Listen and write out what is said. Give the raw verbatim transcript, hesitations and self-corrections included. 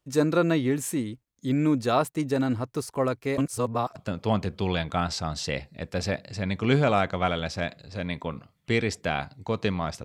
ಜನ್ರನ್ನ ಇಳ್ಸಿ ಇನ್ನೂ ಜಾಸ್ತಿ ಜನನ್ ಹತ್ತಿಸ್ಕೊಳ್ಳೋಕೆ tuontitulleen tullien kanssa on se, että se, se niin kuin lyhyellä aikavälillä se, se niin kuin piristää kotimaista